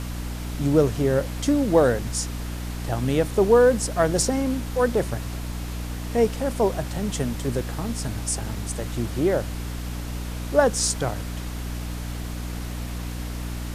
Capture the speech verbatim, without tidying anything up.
You will hear two words. Tell me if the words are the same or different. Pay careful attention to the consonant sounds that you hear. Let's start.